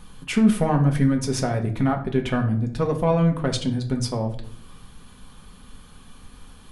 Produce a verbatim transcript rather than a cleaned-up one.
The true form of human society cannot be determined until the following question has been solved.